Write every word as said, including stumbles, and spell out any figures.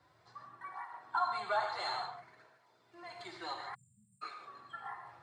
I'll be right down. Make yourself